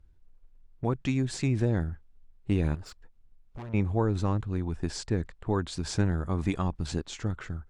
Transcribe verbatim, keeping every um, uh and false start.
"What do you see there?" he asked, pointing horizontally with his stick towards the center of the opposite structure.